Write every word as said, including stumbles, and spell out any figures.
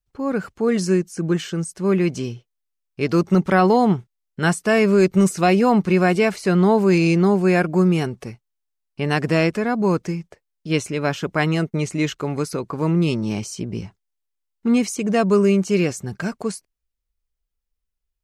Порох пользуется большинство людей. Идут напролом, настаивают на своем, приводя все новые и новые аргументы. Иногда это работает, если ваш оппонент не слишком высокого мнения о себе. Мне всегда было интересно, как устроен